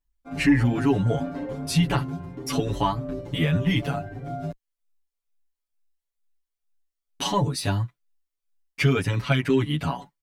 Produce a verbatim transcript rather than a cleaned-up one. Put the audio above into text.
是乳肉末、鸡蛋、葱花、盐粒等。泡虾，浙江台州一道